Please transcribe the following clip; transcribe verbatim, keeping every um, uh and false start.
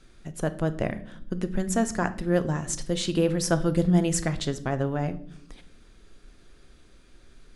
had set foot there, but the princess got through at last, though she gave herself a good many scratches by the way.